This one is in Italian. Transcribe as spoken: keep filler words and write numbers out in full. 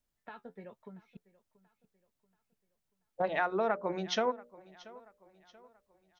Eh, allora cominciamo.